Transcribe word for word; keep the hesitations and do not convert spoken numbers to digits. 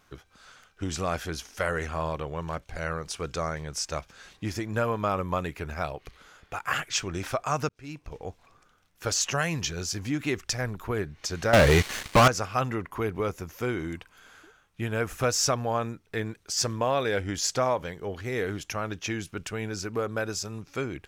whose life is very hard, or when my parents were dying and stuff, you think no amount of money can help. But actually, for other people, for strangers, if you give ten quid today, buys a hundred quid worth of food, you know, for someone in Somalia who's starving, or here who's trying to choose between, as it were, medicine and food.